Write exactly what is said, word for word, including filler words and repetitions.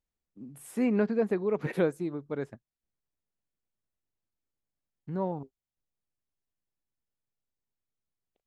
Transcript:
Sí, no estoy tan seguro, pero sí, voy por esa. No,